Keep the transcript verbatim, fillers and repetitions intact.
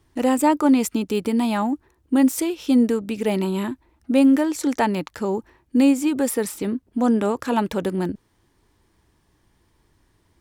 राजा गणेशनि दैदेन्नायाव मोनसे हिन्दू बिग्रायनाया बेंगल सुल्तानेतखौ नैजि बोसोरसिम बन्द खालामथ'दोंमोन।